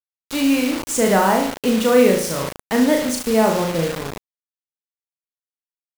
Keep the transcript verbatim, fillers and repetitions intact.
Do you, said I, enjoy yourself, and let this be our rendezvous.